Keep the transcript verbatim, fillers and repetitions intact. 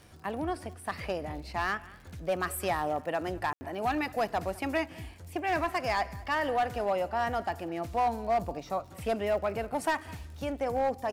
Algunos exageran ya demasiado, pero me encantan. Igual me cuesta, porque siempre, siempre me pasa que a cada lugar que voy o cada nota que me opongo, porque yo siempre digo cualquier cosa, ¿quién te gusta?